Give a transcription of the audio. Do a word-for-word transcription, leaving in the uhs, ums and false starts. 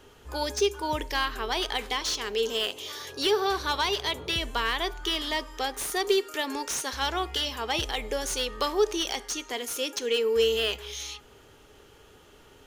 कोझिकोड का हवाई अड्डा शामिल है। यह हवाई अड्डे भारत के लगभग सभी प्रमुख शहरों के हवाई अड्डों से बहुत ही अच्छी तरह से जुड़े हुए हैं।